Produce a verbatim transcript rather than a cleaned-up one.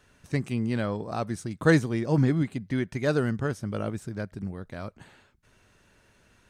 thinking, you know, obviously crazily, oh, maybe we could do it together in person, but obviously that didn't work out.